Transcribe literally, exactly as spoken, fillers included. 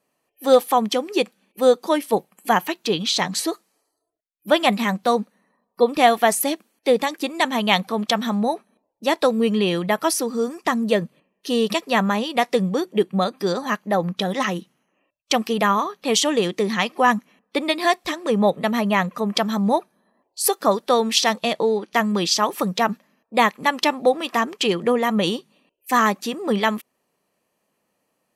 vừa phòng chống dịch, vừa khôi phục và phát triển sản xuất. Với ngành hàng tôm, cũng theo Vasep, từ tháng chín năm hai nghìn không trăm hai mươi mốt, giá tôm nguyên liệu đã có xu hướng tăng dần khi các nhà máy đã từng bước được mở cửa hoạt động trở lại. Trong khi đó, theo số liệu từ Hải quan, tính đến hết tháng mười một năm hai nghìn không trăm hai mươi mốt, xuất khẩu tôm sang e u tăng mười sáu phần trăm, đạt năm trăm bốn mươi tám triệu đô la Mỹ và chiếm mười lăm